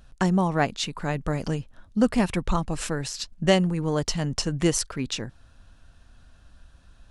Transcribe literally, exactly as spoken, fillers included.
"I'm all right," she cried brightly. "Look after Papa first, then we will attend to this creature."